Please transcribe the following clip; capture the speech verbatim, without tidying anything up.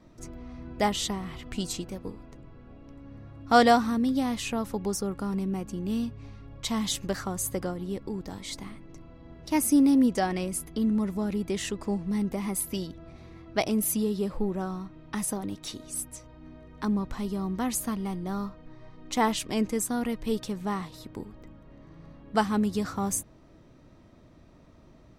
در شهر پیچیده بود. حالا همه اشراف و بزرگان مدینه چشم به خواستگاری او داشتند. کسی نمی‌دانست این مروارید شکوهمند هستی و انسیه هورا از آن کیست. اما پیامبر صلی الله چشم انتظار پیک وحی بود و همه خواست